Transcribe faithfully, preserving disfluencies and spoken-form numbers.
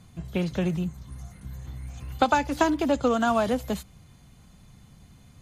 پیل کړی دي. په پاکستان کې د کرونا وایرس د